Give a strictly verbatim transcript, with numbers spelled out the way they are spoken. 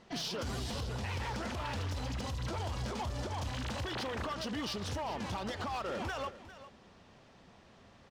Everybody, come on, come on, come on. Featuring contributions from Tanya Carter, Nella